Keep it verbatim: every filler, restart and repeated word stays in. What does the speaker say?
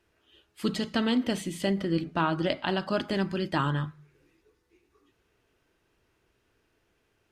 Fu certamente assistente del padre alla corte napoletana.